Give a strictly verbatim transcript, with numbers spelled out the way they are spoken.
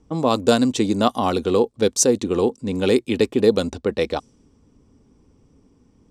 വാഗ്ദാനം ചെയ്യുന്ന ആളുകളോ വെബ്സൈറ്റുകളോ നിങ്ങളെ ഇടയ്ക്കിടെ ബന്ധപ്പെട്ടേക്കാം.